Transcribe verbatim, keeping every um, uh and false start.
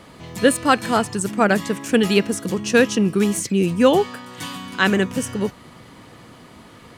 This podcast is a product of Trinity Episcopal Church in Greece, New York. I'm an Episcopal